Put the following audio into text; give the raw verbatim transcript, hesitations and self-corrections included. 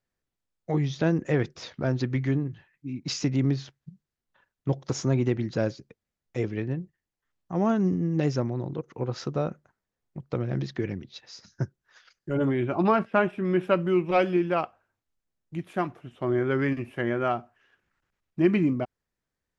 O yüzden evet, bence bir gün istediğimiz noktasına gidebileceğiz evrenin. Ama ne zaman olur? Orası da muhtemelen biz göremeyeceğiz. Göremeyiz. Ama sen şimdi mesela bir uzaylıyla gitsen Plüton'a ya da Venüs'e ya da ne bileyim ben